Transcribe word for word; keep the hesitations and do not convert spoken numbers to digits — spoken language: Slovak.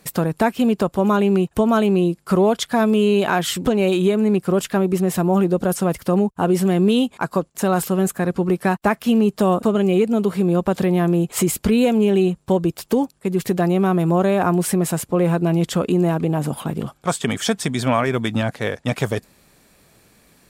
ktoré takýmito pomalými, pomalými krôčkami, až úplne jemnými krôčkami by sme sa mohli dopracovať k tomu, aby sme my, ako celá Slovenská republika, takýmito pomerne jednoduchými opatreniami si spríjemnili pobyt tu, keď už teda nemáme more a musíme sa spoliehať na niečo iné, aby nás ochladilo. Proste my všetci by sme mali robiť nejaké, nejaké veci.